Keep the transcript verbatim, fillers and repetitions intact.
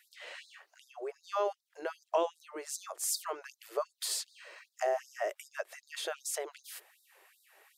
We now know all the results from that vote uh, at the National Assembly.